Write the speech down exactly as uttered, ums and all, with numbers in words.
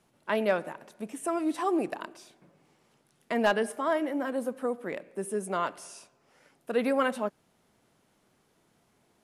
I know that because some of you tell me that. And that is fine and that is appropriate. This is not, but I do want to talk